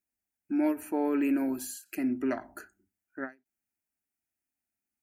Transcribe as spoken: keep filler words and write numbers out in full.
morpholinos can block, right?